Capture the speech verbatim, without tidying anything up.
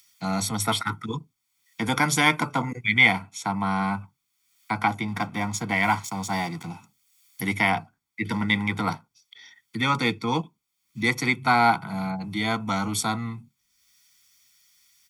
eee, semester satu, itu kan saya ketemu ini ya, sama kakak tingkat yang sedaerah sama saya gitu loh. Jadi kayak ditemenin gitulah. Jadi waktu itu dia cerita, eee, dia barusan